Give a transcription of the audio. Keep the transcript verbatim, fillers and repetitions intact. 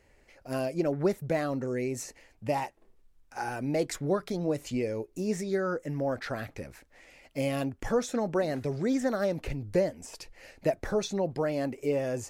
uh, you know, with boundaries that uh, makes working with you easier and more attractive. And personal brand, the reason I am convinced that personal brand is